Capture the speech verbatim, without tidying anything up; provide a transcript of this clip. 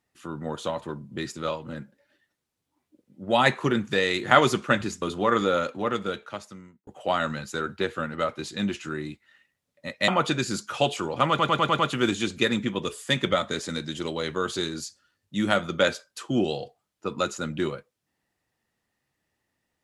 for more software-based development. Why couldn't they? How is Apprentice those? What are the what are the custom requirements that are different about this industry? And how much of this is cultural? How much much, much, much of it is just getting people to think about this in a digital way versus you have the best tool that lets them do it?